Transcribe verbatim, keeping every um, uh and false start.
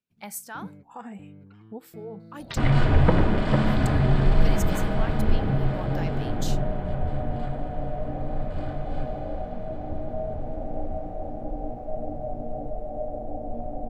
Esther? Why? What for? I don't know. But it's because he liked being near Bondi Beach.